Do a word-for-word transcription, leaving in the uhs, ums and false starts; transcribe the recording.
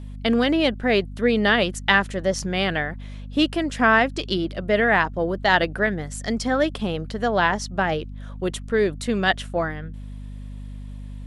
And when he had prayed three nights after this manner, he contrived to eat a bitter apple without a grimace until he came to the last bite, which proved too much for him.